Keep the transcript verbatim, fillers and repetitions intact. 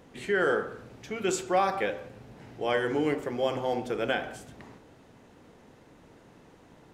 adhere to the sprocket while you're moving from one home to the next.